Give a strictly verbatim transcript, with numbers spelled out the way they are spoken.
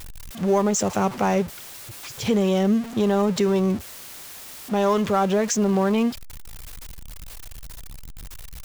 wore myself out by ten a.m., you know, doing my own projects in the morning.